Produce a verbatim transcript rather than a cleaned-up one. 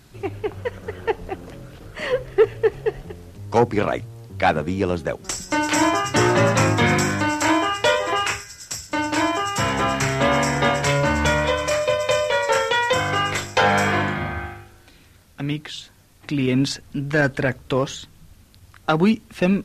Copyright, cada dia a les deu. Amics, clients, detractors, avui fem